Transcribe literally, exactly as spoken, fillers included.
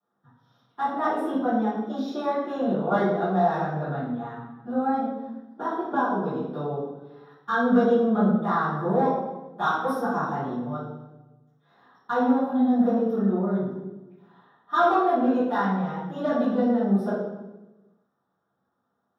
At naisipan niyang i-share kay Lord ang nararamdaman niya. "Lord, bakit ba ako ganito? Ang galing magtago, tapos nakakalimot. Ayoko na ng ganito, Lord." Habang naglilitanya, tila biglang nangusap